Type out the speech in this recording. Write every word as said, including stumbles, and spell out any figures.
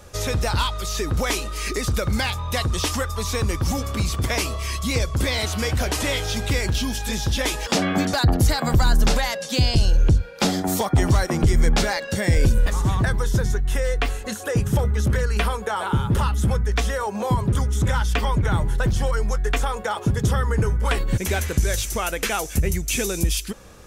To the opposite way, it's the Mac that the strippers and the groupies pay. Yeah, bands make her dance, you can't juice this J. We about to terrorize the rap game. Fuck it right and give it back pain. Ever since a kid, it stayed focused, barely hung out. Pops went to jail, mom Dukes got strung out. Like Jordan with the tongue out, determined to win. And got the best product out, and you killing the street.